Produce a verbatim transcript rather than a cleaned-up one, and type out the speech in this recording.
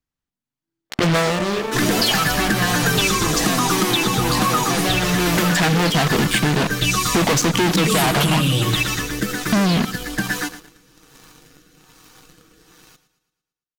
才会才回去的，如果是住在家的话，嗯。